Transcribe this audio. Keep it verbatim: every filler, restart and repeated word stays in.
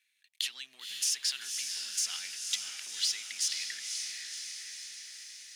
Killing more than six hundred people inside due to poor safety standards.